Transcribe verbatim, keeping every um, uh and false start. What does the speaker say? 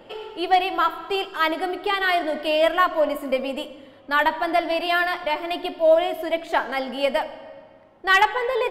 ഇവരെ മഫ്തിയിൽ അനുഗമിക്കാനായിരുന്നു കേരള പോലീസിന്റെ വിധി. നടപ്പന്തൽ വരെയാണ് രഹനയ്ക്ക് പോലീസ് സുരക്ഷ നൽകിയത്. നടപ്പന്തലിലെ